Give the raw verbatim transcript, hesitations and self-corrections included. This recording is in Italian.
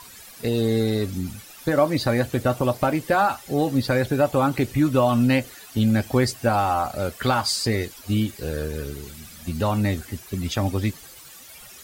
eh, però mi sarei aspettato la parità, o mi sarei aspettato anche più donne in questa eh, classe di, eh, di donne, diciamo così,